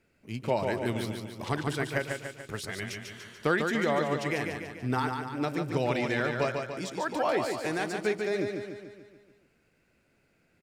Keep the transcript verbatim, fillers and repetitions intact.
He caught it. It was one hundred percent catch percentage. thirty-two yards, which again, not nothing gaudy there, but he scored twice, and that's a big thing.